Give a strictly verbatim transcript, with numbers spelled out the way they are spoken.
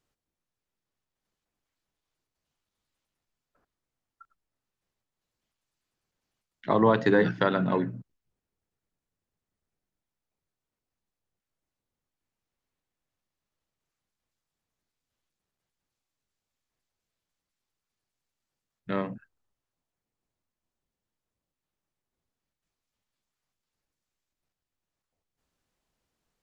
اه الوقت ضيق فعلا قوي. اه.